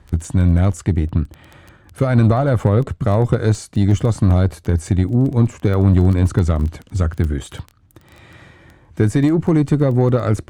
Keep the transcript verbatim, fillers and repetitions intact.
Vorsitzenden Merz gebeten. Für einen Wahlerfolg brauche es die Geschlossenheit der C D U und der Union insgesamt, sagte Wüst. Der C D U-Politiker wurde als